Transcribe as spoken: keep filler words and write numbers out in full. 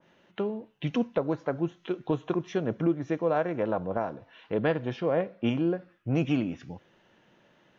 di tutta questa costruzione plurisecolare che è la morale. Emerge cioè il nichilismo.